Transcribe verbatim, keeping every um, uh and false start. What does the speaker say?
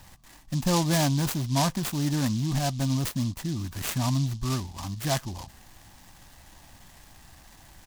Until then, this is Marcus Leader, and you have been listening to The Shaman's Brew on Jackalope.